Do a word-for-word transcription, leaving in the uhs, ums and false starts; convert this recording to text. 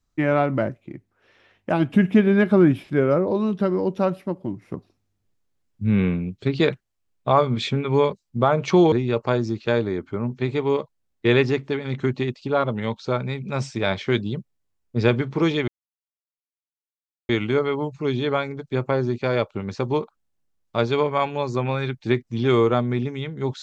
yarar belki. Yani Türkiye'de ne kadar işine yarar? Onun tabii o tartışma konusu. Hmm, peki abi şimdi bu ben çoğu şeyi yapay zeka ile yapıyorum. Peki bu gelecekte beni kötü etkiler mi yoksa ne nasıl yani şöyle diyeyim. Mesela bir proje veriliyor ve bu projeyi ben gidip yapay zeka yapıyorum. Mesela bu acaba ben buna zaman ayırıp direkt dili öğrenmeli miyim yoksa